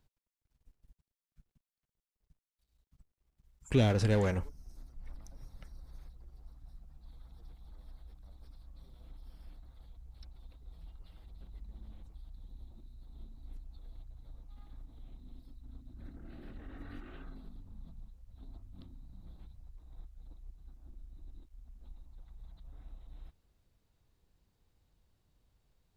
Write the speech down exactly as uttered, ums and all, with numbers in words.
Claro, sería bueno.